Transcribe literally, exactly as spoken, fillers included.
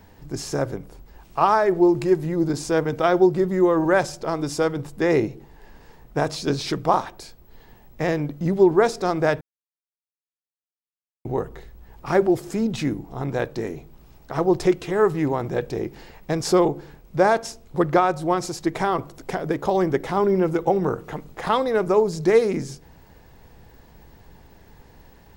the seventh. I will give you the seventh. I will give you a rest on the seventh day. That's the Shabbat. And you will rest on that work. I will feed you on that day. I will take care of you on that day. And so that's what God wants us to count. They call it the counting of the Omer, counting of those days.